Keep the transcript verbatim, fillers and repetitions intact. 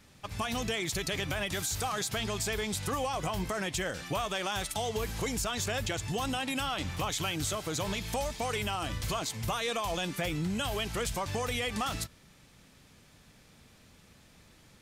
Final days to take advantage of star-spangled savings throughout home furniture. While they last, all-wood queen-size bed just one ninety-nine. Plush Lane sofas only four forty-nine. Plus, buy it all and pay no interest for forty-eight months.